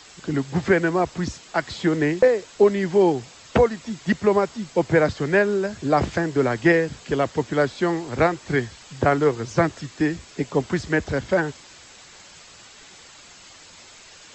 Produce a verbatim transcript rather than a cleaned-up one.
que le gouvernement puisse actionner et au niveau politique, diplomatique, opérationnel, la fin de la guerre, que la population rentre dans leurs entités et qu'on puisse mettre fin